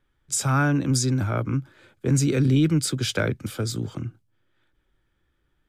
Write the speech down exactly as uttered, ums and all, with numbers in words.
Zahlen im Sinn haben, wenn sie ihr Leben zu gestalten versuchen.